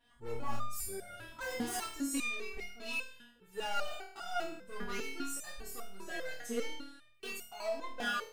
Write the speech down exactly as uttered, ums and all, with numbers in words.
robots. I just have to say really quickly, the um, the way this episode was directed, it's all about